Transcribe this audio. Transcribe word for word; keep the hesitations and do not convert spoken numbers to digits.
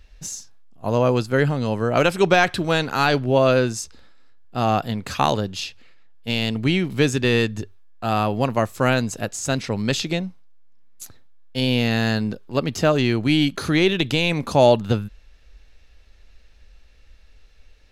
although I was very hungover. I would have to go back to when I was uh, in college, and we visited uh, one of our friends at Central Michigan. And let me tell you, we created a game called the